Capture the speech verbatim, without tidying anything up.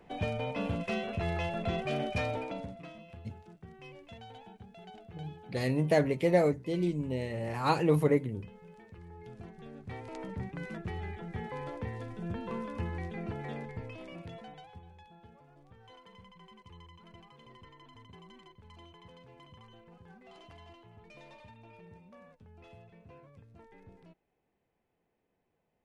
لان انت قبل كده قلت لي ان عقله في رجله.